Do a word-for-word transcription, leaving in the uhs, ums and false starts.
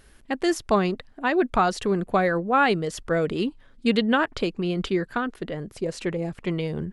At this point, I would pause to inquire why, Miss Brodie, you did not take me into your confidence yesterday afternoon.